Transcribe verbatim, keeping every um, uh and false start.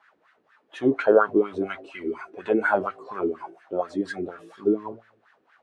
Two cowboys and a Q. They didn't have a clue. Was using their flu.